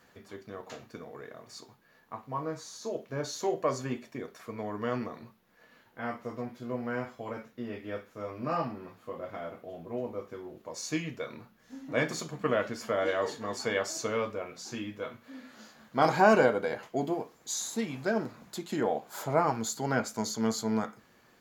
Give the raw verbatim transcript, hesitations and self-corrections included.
intryck när jag kom till Norge alltså. Att man är så, det är så pass viktigt för norrmännen att de till och med har ett eget namn för det här området, Europa, syden. Det är inte så populärt i Sverige, alltså man säger södern, syden. Men här är det det. Och då syden tycker jag framstår nästan som en sån